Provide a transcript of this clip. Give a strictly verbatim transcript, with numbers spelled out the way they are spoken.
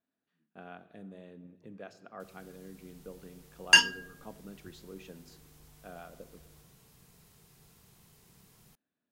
uh, and then invest in our time and energy in building collaborative or complementary solutions uh, that would